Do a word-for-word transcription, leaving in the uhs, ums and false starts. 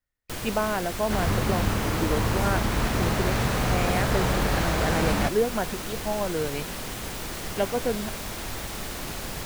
ที่บ้าน แล้วก็มาทดลองขับดูรถว่าผงชูรสแท้เป็นสีอะไร อะไรอย่างเงี้ย เลือกมาทุกยี่ห้อเลย แล้วก็จน